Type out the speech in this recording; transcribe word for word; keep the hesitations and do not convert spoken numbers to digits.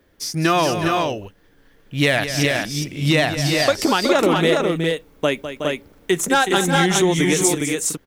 Snow. Snow. Yes. Yes. Yes. Yes. yes. But come on, you got to admit, admit, like, like, like, it's not it's unusual not to get. To get